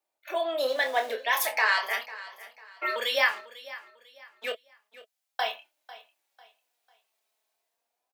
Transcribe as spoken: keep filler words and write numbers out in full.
พรุ่งนี้มันวันหยุดราชการนะรู้หรือยังหยุดหยุด